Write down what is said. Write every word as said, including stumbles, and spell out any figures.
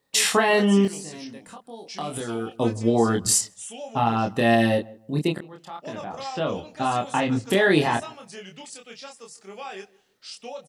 trends and a couple other awards uh, that we think are worth talking about. So uh, I'm very happy.